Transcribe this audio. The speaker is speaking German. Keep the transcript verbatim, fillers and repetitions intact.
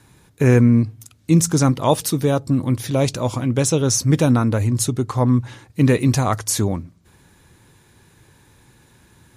ähm, insgesamt aufzuwerten und vielleicht auch ein besseres Miteinander hinzubekommen in der Interaktion.